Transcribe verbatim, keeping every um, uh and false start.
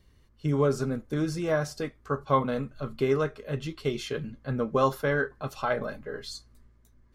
He was an enthusiastic proponent of Gaelic education and the welfare of Highlanders.